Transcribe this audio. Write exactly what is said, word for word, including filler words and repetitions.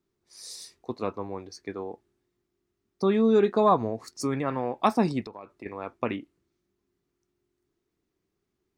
ことだと思うんですけど、というよりかはもう普通にあの、アサヒとかっていうのはやっぱり、